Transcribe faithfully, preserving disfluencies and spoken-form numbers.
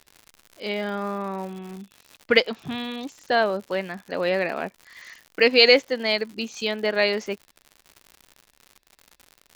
Eh, um, pre- mm, esta está buena, la voy a grabar. ¿Prefieres tener visión de rayos X